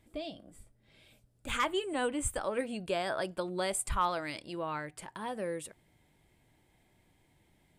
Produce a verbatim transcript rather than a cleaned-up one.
things. Have you noticed the older you get, like the less tolerant you are to others?